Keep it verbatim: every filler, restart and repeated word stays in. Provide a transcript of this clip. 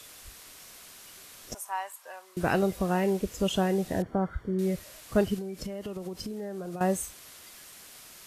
Das heißt, ähm, bei anderen Vereinen gibt es wahrscheinlich einfach die Kontinuität oder Routine. Man weiß,